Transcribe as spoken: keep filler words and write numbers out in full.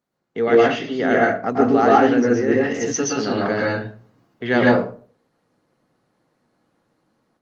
Eu, eu acho que a, a dublagem brasileira é sensacional, cara. Já... Já...